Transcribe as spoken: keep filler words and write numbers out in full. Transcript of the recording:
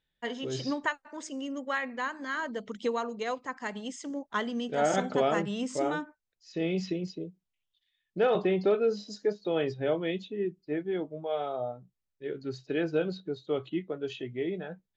A gente Pois. não está conseguindo guardar nada, porque o aluguel está caríssimo, a Ah, alimentação está claro, claro. caríssima. Sim, sim, sim. Não, tem todas essas questões. Realmente teve alguma. eu- dos três anos que eu estou aqui, quando eu cheguei, né?